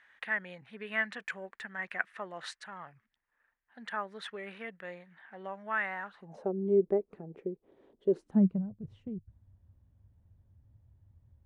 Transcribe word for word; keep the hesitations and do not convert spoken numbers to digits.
came in, he began to talk to make up for lost time, and told us where he had been, a long way out in some new back country, just taken up with sheep.